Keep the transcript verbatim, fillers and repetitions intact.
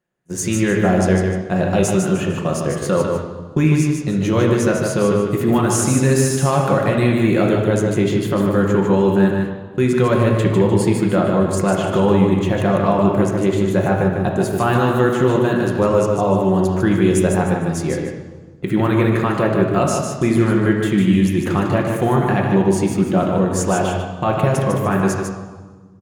the senior advisor at Iceland Ocean Cluster. So please enjoy this episode. If you want to see this talk or any of the other presentations from the virtual goal event, please go ahead to global seafood dot org slash goal. You can check out all the presentations that happened at this final virtual event, as well as all of the ones previous that happened this year. If you want to get in contact with us, please remember to use the contact form at global seafood dot org slash podcast or find us